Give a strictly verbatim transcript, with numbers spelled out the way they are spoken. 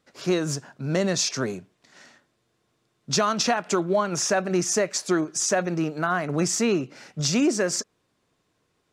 his ministry. John chapter one, seventy-six through seventy-nine, we see Jesus